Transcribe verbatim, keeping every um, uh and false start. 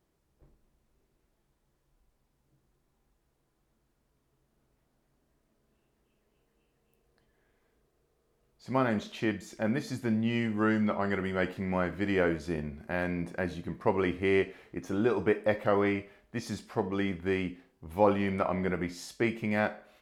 So my name's Chibs, and this is the new room that I'm going to be making my videos in. And as you can probably hear, it's a little bit echoey. This is probably the volume that I'm going to be speaking at.